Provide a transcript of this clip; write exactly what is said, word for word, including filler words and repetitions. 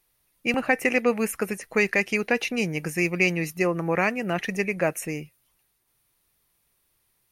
И мы хотели бы высказать кое-какие уточнения к заявлению, сделанному ранее нашей делегацией.